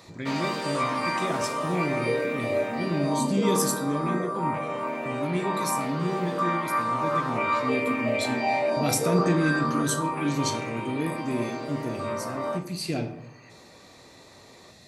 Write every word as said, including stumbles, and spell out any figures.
Comprendo totalmente que hace como, eh, como unos días estuve hablando con, con un amigo que está muy metido en los temas de tecnología, que conoce bastante bien incluso el desarrollo de, de inteligencia artificial.